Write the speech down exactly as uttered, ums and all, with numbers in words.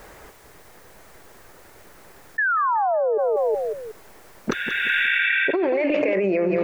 نادي كريم.